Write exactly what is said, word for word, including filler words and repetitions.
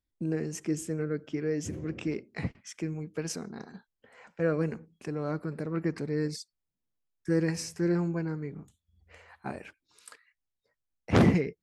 No, es que este no lo quiero decir porque es que es muy personal. Pero bueno, te lo voy a contar porque tú eres, tú eres, tú eres un buen amigo. A ver,